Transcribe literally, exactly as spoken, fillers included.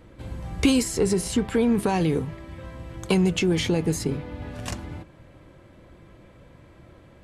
Peace is a supreme value in the Jewish legacy.